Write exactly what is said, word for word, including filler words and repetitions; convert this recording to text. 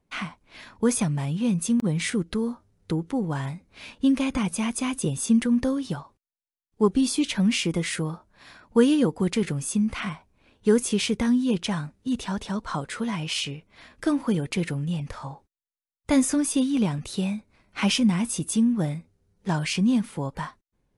嗨，我想埋怨经文数多，读不完，应该大家加减心中都有。我必须诚实地说，我也有过这种心态，尤其是当业障一条条跑出来时，更会有这种念头。但松懈一两天，还是拿起经文，老实念佛吧。